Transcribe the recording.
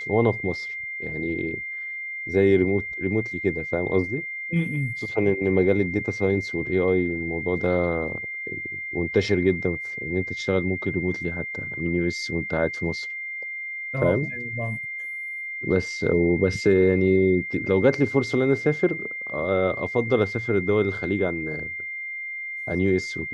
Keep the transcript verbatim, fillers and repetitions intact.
وانا في مصر يعني، زي ريموت ريموتلي كده، فاهم قصدي؟ م-م. خصوصا ان مجال الداتا ساينس والاي اي الموضوع ده منتشر جدا، في ان انت تشتغل ممكن ريموتلي حتى من يو اس وانت قاعد في مصر، اه فاهم؟ ايوه فاهم. بس وبس يعني ت- لو جات لي فرصة ان انا اسافر، آه، افضل اسافر الدول الخليج عن عن يو اس.